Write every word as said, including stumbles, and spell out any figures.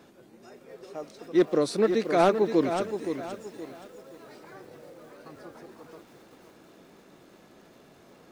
ये प्रश्नटी कहा को करू